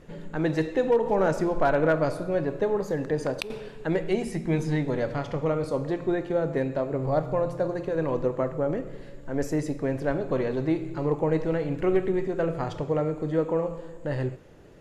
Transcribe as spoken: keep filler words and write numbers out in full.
आमे जिते बड़ कौन आसो पैराग्राफ आसू कि जिते बड़ सेंटेंस आसू आम यही सिक्वेन्स ही करिया फास्ट ऑफ ऑल आम सब्जेक्ट को देखा देन तापर वर्ब कौन अच्छी देखा देन अदर पार्ट को आम आम से सिक्वेन्स आम करिया जदि आमर कौन होना इंट्रोगेटिव होता है फास्ट ऑफ ऑल आम खोजा कौन ना हेल्प